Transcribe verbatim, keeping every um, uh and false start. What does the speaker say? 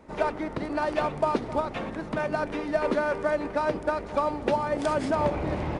Lock it in your backpack. This melody your girlfriend contact. Some boy not know this.